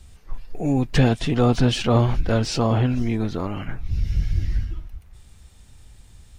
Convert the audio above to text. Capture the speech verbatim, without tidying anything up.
او تعطیلاتش را در ساحل می گذراند.